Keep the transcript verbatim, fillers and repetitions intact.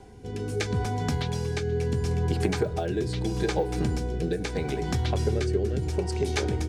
Ich bin für alles Gute offen und empfänglich. Affirmationen von Skinlearning.